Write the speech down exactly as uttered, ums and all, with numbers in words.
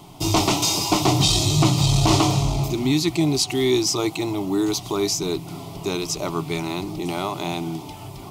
The music industry is like in the weirdest place that, that it's ever been in, you know, and